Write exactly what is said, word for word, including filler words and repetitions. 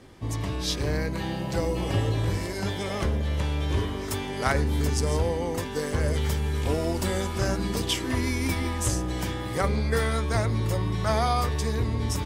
Shenandoah River, life is old there, older than the trees, younger than the mountains.